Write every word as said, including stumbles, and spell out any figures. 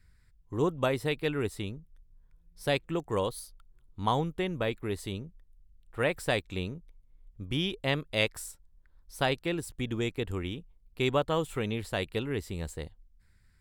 Road bicycle racing, cyclo-cross, mountain bike racing, track cycling, B M x, cycle স্পীডৱেকে ধৰি কেইবাটাও শ্ৰেণীৰ cycle racing আছে।